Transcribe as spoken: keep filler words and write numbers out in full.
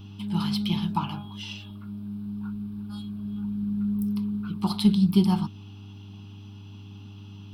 Tu peux respirer par la bouche. Et pour te guider davantage,